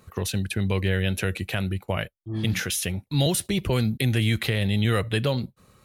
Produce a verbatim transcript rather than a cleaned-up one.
crossing between Bulgaria and Turkey can be quite mm. interesting. Most people in, in the U K and in Europe, they don't